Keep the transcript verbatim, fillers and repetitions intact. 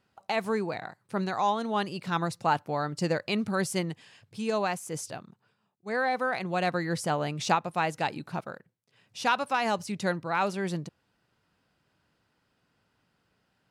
everywhere, from their all-in-one e-commerce platform to their in-person P O S system. Wherever and whatever you're selling, Shopify's got you covered. Shopify helps you turn browsers into